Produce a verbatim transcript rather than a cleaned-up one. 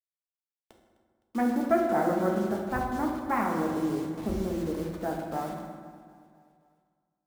Mae'n debygol o fod yn bythefnos fawr i trafnwydi'r Eisteddfod.